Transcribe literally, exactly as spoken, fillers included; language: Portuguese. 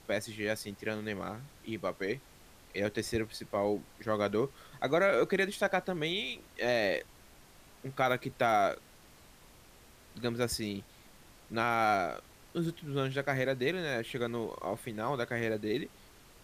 P S G, assim, tirando o Neymar e Mbappé. Ele é o terceiro principal jogador. Agora, eu queria destacar também é, um cara que tá, digamos assim, na, nos últimos anos da carreira dele, né? Chegando ao final da carreira dele.